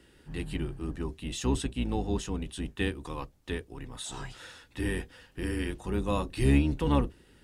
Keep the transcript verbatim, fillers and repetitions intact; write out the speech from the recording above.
できる病気、小石脳胞症について伺っております。はい、で、えー、これが原因となる